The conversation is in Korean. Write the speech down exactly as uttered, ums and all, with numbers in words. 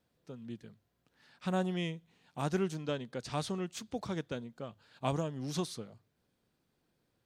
믿음. 하나님이 아들을 준다니까, 자손을 축복하겠다니까 아브라함이 웃었어요.